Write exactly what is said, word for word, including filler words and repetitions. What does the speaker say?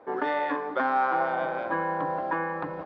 by.